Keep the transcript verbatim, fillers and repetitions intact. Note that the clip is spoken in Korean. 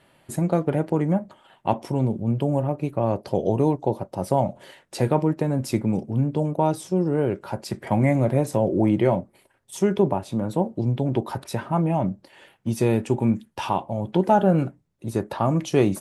생각을 해버리면 앞으로는 운동을 하기가 더 어려울 것 같아서 제가 볼 때는 지금은 운동과 술을 같이 병행을 해서 오히려 술도 마시면서 운동도 같이 하면 이제 조금 다, 어, 또 다른 이제 다음 주에